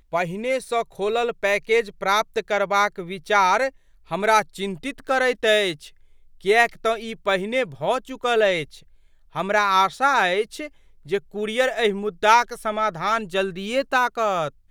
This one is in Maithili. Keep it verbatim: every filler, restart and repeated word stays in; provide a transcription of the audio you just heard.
पहिने सँ खोलल पैकेज प्राप्त करबाक विचार हमरा चिन्तित करैत अछि किएक तँ ई पहिने भऽ चुकल अछि। हमरा आशा अछि जे कूरियर एहि मुद्दाक समाधान जल्दिए ताकत।